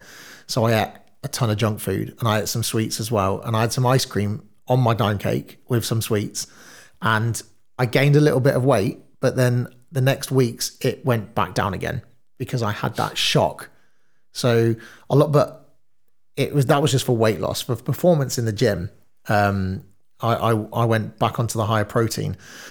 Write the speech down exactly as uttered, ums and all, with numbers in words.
So I ate a ton of junk food and I ate some sweets as well. And I had some ice cream on my dime cake with some sweets. And I gained a little bit of weight, but then the next weeks it went back down again because I had that shock. So a lot, but it was, that was just for weight loss. For performance in the gym, um, I, I, I went back onto the higher protein.